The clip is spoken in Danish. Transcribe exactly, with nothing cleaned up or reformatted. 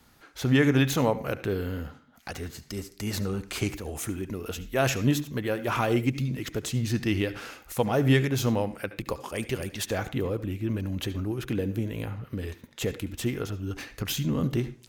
så virker det lidt som om, at øh, ej, det, det, det er sådan noget kægt overflødigt noget. Altså, jeg er journalist, men jeg, jeg har ikke din ekspertise i det her. For mig virker det som om, at det går rigtig, rigtig stærkt i øjeblikket med nogle teknologiske landvindinger, med ChatGPT og så videre. Kan du sige noget om det?